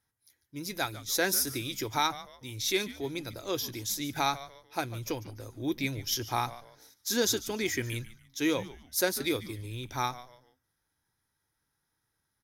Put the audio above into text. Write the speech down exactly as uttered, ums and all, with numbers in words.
民进党以 三十点一九趴 领先国民党的 二十点四一趴 和民众党的 五点五四趴， 执政市中立选民只有 三十六点零一趴。